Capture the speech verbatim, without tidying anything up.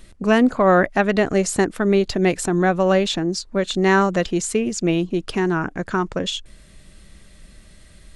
Glencore evidently sent for me to make some revelations, which now that he sees me, he cannot accomplish.